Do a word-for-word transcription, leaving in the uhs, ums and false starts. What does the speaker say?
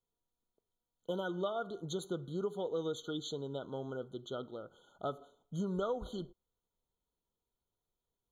And I loved just the beautiful illustration in that moment of the juggler of, you know, he